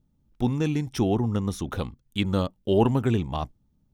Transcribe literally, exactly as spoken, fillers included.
പുന്നെല്ലിൻ ചോറുണ്ണുന്ന സുഖം ഇന്ന് ഓർമ്മകളിൽ മാ